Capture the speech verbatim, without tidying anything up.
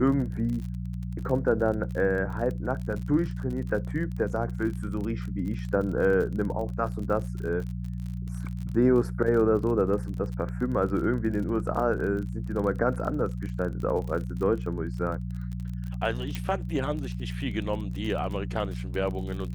irgendwie kommt er dann äh, halbnackter, durchtrainierter Typ, der sagt, willst du so riechen wie ich, dann äh, nimm auch das und das äh, Deo-Spray oder so, oder das und das Parfüm. Also irgendwie in den U S A äh, sind die nochmal ganz anders gestaltet auch als in Deutschland, muss ich sagen. Also ich fand, die haben sich nicht viel genommen, die amerikanischen Werbungen und